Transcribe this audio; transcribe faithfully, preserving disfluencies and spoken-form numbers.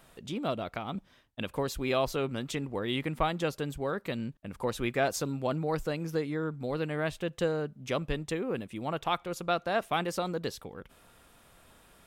at gmail dot com. And of course, we also mentioned where you can find Justin's work. And, and of course, we've got some one more things that you're more than interested to jump into. And if you want to talk to us about that, find us on the Discord.